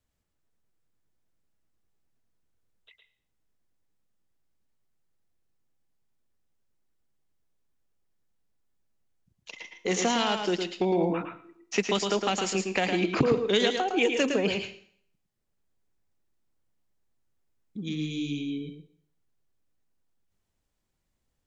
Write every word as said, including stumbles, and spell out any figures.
Exato, tipo, se fosse tão fácil assim ficar rico, eu já faria também. E